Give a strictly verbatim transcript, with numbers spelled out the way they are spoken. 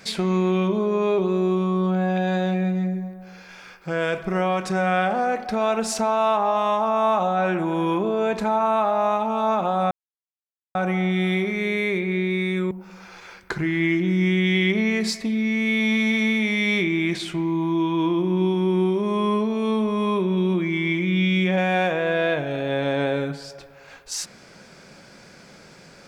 Sue et protector salutarium Christi sui est.